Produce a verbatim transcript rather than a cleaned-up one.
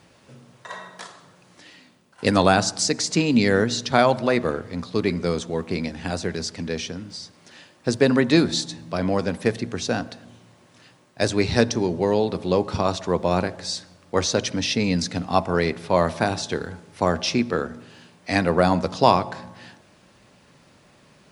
In the last sixteen years, child labor, including those working in hazardous conditions, has been reduced by more than fifty percent. As we head to a world of low-cost robotics, where such machines can operate far faster, far cheaper, and around the clock,